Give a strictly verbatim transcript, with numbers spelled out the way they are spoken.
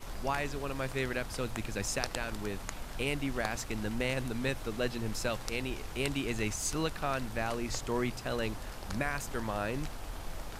Why is it one of my favorite episodes? Because I sat down with Andy Raskin, the man, the myth, the legend himself. Andy, Andy is a Silicon Valley storytelling mastermind.